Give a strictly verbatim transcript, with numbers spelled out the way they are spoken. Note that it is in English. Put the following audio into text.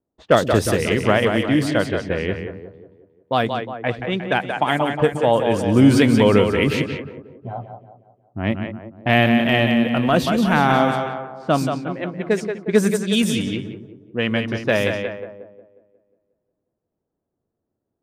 start to save, right? If we do start to save, like, I think that final pitfall is losing motivation, right? And and unless you have some, because because it's easy, Raymond, to say,